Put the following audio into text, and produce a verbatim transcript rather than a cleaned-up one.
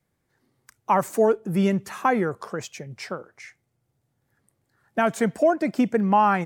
are for the entire Christian church. Now, it's important to keep in mind